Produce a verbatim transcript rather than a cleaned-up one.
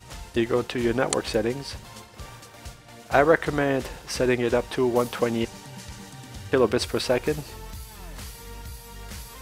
You go to your network settings. I recommend setting it up to one hundred twenty kilobits per second.